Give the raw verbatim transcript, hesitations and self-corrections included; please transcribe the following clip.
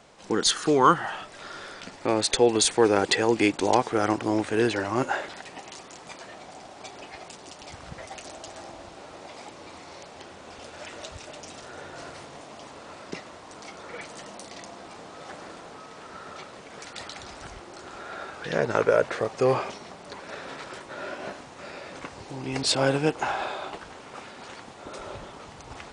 what it's for. I was told it's for the tailgate lock, but I don't know if it is or not. Yeah, not a bad truck though. On the inside of it.